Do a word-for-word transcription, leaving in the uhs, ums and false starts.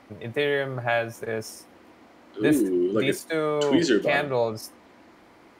Ethereum has this, this Ooh, like these two candles.